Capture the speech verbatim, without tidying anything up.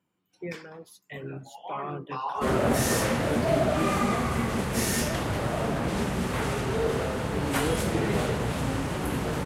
He announced and starred the cast.